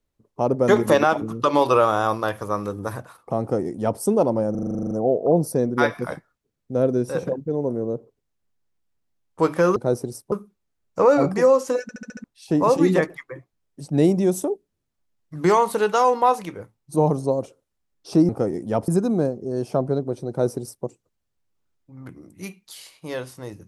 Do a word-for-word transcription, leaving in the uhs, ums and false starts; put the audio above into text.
Harbiden Çok fena bir delirdi. kutlama olur ama ya onlar kazandığında. Kanka yapsınlar ama yani. O on senedir yaklaşık neredeyse Evet. şampiyon olamıyorlar. Bakalım. Kayserispor. Ama Kanka bir on sene şey, şey olmayacak gibi. neyi diyorsun? Bir on sene daha olmaz gibi. Zor zor. Şey kanka, yap izledin mi e, şampiyonluk maçını Kayserispor? İlk yarısını izledim.